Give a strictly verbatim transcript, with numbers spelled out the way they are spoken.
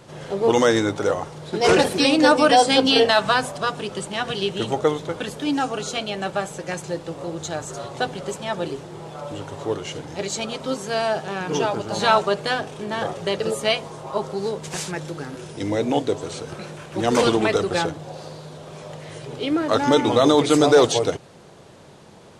промени не трябва. Предстои ново решение на вас, това притеснява ли ви? Какво казвате? Предстои ново решение на вас сега след около час. Това притеснява ли? За какво решение? Решението за а, жалбата, жалбата на ДПС около Ахмед Доган. Има едно ДПС. Няма друго ДПС. Ахмед Доган е от земеделците.